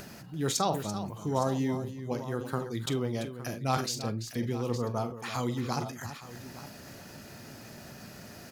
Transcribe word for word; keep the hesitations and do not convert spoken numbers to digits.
yourself. yourself. Um, who are you? What you're currently doing at, at Nuxt, and maybe a little bit about how you got there.